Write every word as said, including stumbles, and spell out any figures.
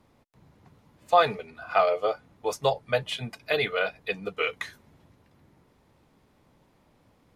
Feynman, however, was not mentioned anywhere in the book.